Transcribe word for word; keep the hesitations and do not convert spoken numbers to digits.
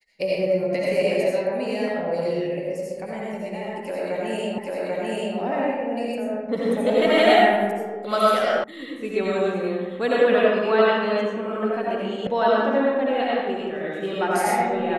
Eh, no te sirves la comida o él específicamente, mira, que va a ir a mí, que va a ir a mí, ay, qué bonito, solo de mañana, demasiado. Sí, qué emoción. Bueno, pero igual puede ser con una cafetería. Podemos también buscar ideas en Pinterest y en base a eso ya